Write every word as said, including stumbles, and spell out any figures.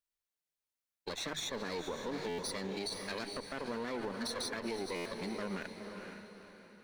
La xarxa d'aigua contra incendis agafa part de l'aigua necessària directament del mar.